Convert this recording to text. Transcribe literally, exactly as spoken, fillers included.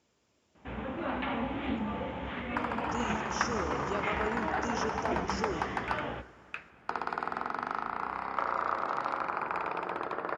Ты чё? Я говорю, ты же там Джой.